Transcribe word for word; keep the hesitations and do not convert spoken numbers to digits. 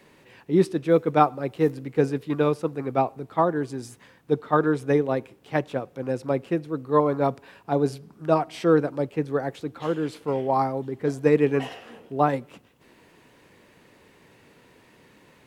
I used to joke about my kids because if you know something about the Carters is the Carters, they like ketchup. And as my kids were growing up, I was not sure that my kids were actually Carters for a while because they didn't like